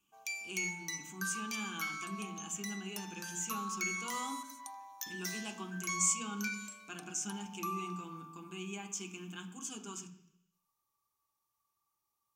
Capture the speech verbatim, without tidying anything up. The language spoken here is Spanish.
Eh, funciona también haciendo medidas de prevención, sobre todo en lo que es la contención para personas que viven con, con V I H, que en el transcurso de todos estos